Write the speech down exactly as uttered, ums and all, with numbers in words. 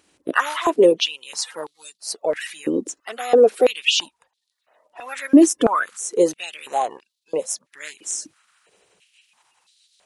I have no genius for woods or fields, and I am afraid of sheep. However, Miss Doris is better than Miss Brace.